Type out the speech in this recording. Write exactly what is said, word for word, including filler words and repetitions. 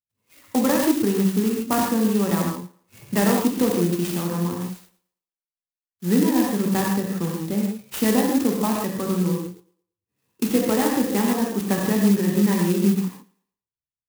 Obrajii prințului parcă învioreau, dar ochii tot închiși au rămas. Zâna l-a sărutat pe frunte și a dat într-o parte părul lui. I se părea că seamănă cu statua din grădina ei din